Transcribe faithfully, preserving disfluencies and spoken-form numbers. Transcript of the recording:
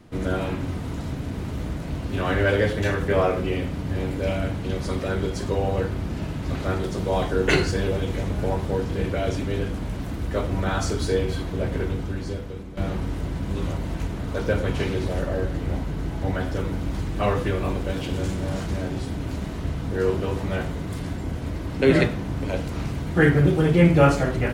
And, um, you know, I guess we never feel out of a game, and uh, you know, sometimes it's a goal or sometimes it's a blocker. But say I think on the four and four today, Bazzy made a couple massive saves, but that could have been three zip, and um, you know, that definitely changes our, our you know momentum, how we're feeling on the bench, and then uh, yeah, just we're able to build from there. No, yeah. Go ahead. Great. When, when a game does start to get